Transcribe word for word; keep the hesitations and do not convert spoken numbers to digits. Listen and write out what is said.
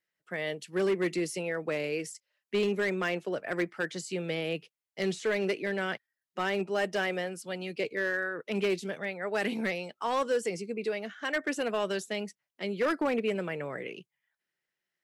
print, really reducing your waste, being very mindful of every purchase you make, ensuring that you're not buying blood diamonds when you get your engagement ring or wedding ring, all of those things. You could be doing one hundred percent of all those things, and you're going to be in the minority.